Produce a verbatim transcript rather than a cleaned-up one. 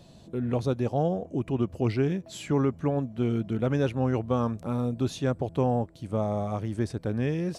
leurs adhérents autour de projets. Sur le plan de, de l'aménagement urbain, un dossier important qui va arriver cette année,